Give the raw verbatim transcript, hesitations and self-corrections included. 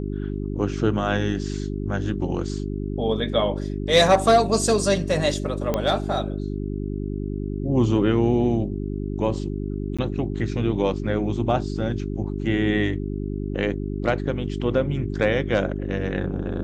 Hoje foi mais, mais de boas. Pô, legal. É, Rafael, você usa a internet para trabalhar, cara? Uso, eu gosto, não é que eu questão de eu gosto, né? Eu uso bastante porque é, praticamente toda a minha entrega é,